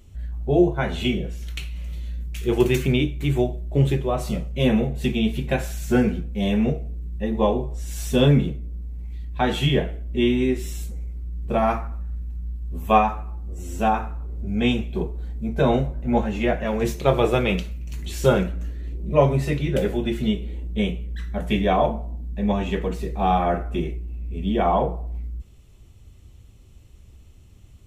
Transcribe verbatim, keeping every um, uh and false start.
ou ragias. Eu vou definir e vou conceituar assim, ó. Hemo significa sangue. Hemo é igual sangue. Ragia, extravasamento. Então, hemorragia é um extravasamento de sangue. Logo em seguida, eu vou definir em arterial. A hemorragia pode ser arterial.